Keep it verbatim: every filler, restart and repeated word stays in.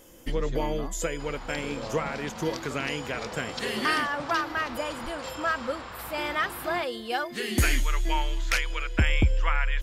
What I won't say what a thing, drive this truck cause I ain't got a tank. I rock my days, dukes, my boots, and I slay, yo. Say what I won't, say what a thing, drive this